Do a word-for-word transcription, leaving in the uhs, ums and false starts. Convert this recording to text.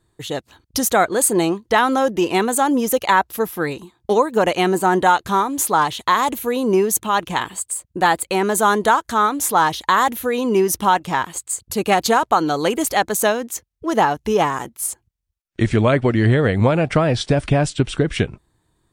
To start listening, download the Amazon Music app for free or go to amazon.com slash ad-free news podcasts. That's amazon.com slash ad-free news podcasts to catch up on the latest episodes without the ads. If you like what you're hearing, why not try a StephCast subscription?